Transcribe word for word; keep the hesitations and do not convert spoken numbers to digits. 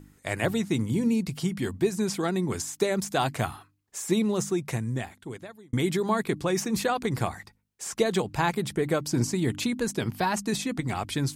and everything you need to keep your business running with Stamps dot com. Seamlessly connect with every major marketplace and shopping cart. Schedule package pickups and see your cheapest and fastest shipping options